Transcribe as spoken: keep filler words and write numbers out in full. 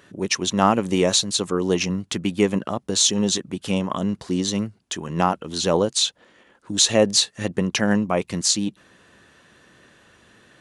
which was not of the essence of religion, to be given up as soon as it became unpleasing to a knot of zealots, whose heads had been turned by conceit?